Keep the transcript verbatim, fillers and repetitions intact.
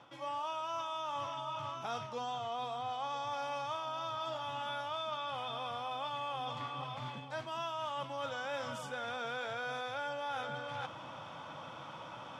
امام الانسان